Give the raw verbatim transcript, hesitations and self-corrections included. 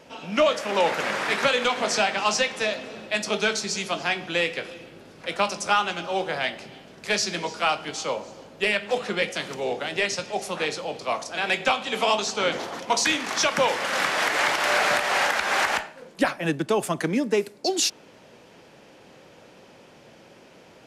Nooit verloochenen. Ik wil u nog wat zeggen. Als ik de introductie zie van Henk Bleker. Ik had de tranen in mijn ogen, Henk. Christendemocraat puur zo. Jij hebt ook gewikt en gewogen. En jij staat ook voor deze opdracht. En, en ik dank jullie voor alle steun. Maxime, chapeau. Ja, en het betoog van Camille deed ons...